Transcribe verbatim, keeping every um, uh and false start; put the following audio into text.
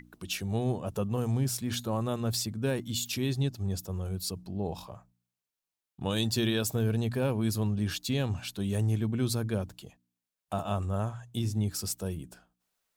Почему от одной мысли, что она навсегда исчезнет, мне становится плохо? Мой интерес наверняка вызван лишь тем, что я не люблю загадки, а она из них состоит.